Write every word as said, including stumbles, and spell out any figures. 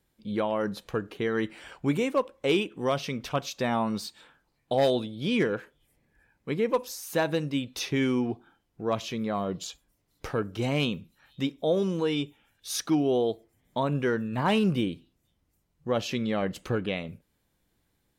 yards per carry. We gave up eight rushing touchdowns all year. We gave up seventy-two rushing yards per game. The only school under ninety rushing yards per game.